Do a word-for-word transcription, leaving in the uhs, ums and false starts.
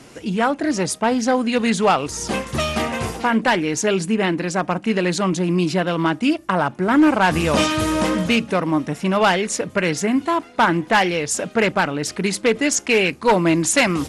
i altres espais audiovisuals. Pantalles els divendres a partir de les onze i mitja del matí a la Plana Ràdio. Víctor Montecino Valls presenta Pantalles. Prepara les crispetes que comencem.